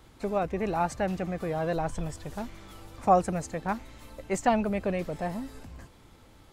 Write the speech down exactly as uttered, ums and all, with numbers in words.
को आती थी लास्ट टाइम, जब मेरे को याद है लास्ट सेमेस्टर का, फॉल सेमेस्टर का। इस टाइम का मेरे को नहीं पता है।